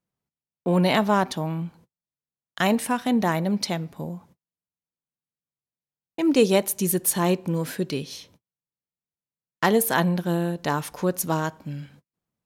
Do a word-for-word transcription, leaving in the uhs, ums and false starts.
Ohne Erwartungen. Einfach in deinem Tempo. Nimm dir jetzt diese Zeit nur für dich. Alles andere darf kurz warten.